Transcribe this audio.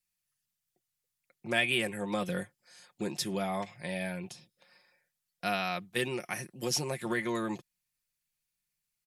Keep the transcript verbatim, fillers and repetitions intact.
Maggie and her mother went to WoW, and uh, Ben I wasn't like a regular